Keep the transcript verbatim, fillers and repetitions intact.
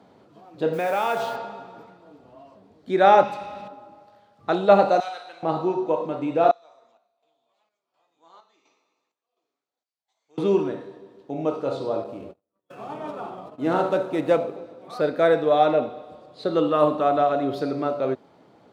जब मेराज की रात अल्लाह ताला ने अपने महबूब को अपना दीदार, वहां भी हुजूर ने उम्मत का सवाल किया, यहाँ तक कि जब सरकार दो आलम सल्लल्लाहु ताला अलैहि वसल्लम का